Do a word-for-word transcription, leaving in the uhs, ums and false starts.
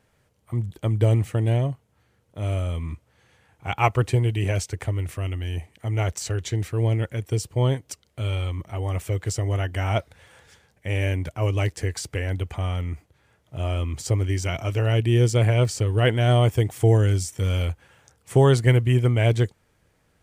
I'm I'm done for now. Um, opportunity has to come in front of me. I'm not searching for one at this point. Um, I want to focus on what I got, and I would like to expand upon um, some of these other ideas I have. So right now, I think four is the four is going to be the magic